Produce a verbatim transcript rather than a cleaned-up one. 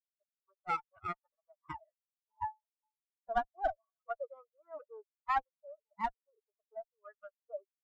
So that's good. What they're going to do is advocate. Advocate is just a fancy word for faith.